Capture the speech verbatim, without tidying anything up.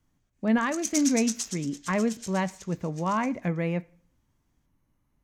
When I was in grade three, I was blessed with a wide array of